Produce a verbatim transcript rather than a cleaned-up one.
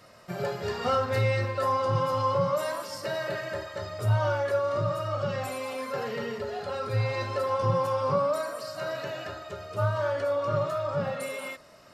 हमें तो अक्सर पाड़ो हरिवर, हमें तो अक्सर पाड़ो हरि।